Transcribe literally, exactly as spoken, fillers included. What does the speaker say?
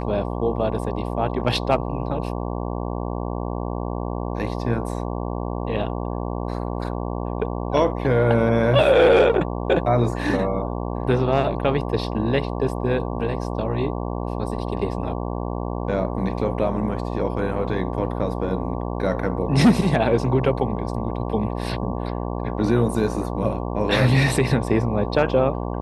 wo er froh war, dass er die Fahrt überstanden hat. Echt jetzt? Ja. Okay. Alles klar. Das war, glaube ich, das schlechteste Black Story, was ich gelesen habe. Ja, und ich glaube, damit möchte ich auch den heutigen Podcast beenden. Gar kein Bock. Ja, ist ein guter Punkt, ist ein guter Punkt. Wir sehen uns nächstes Mal. Wir sehen uns nächstes Mal. Ciao, ciao.